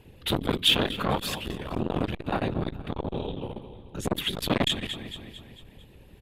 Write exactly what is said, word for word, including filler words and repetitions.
To the Tchaikovsky Honorary Highway Polo as introduction.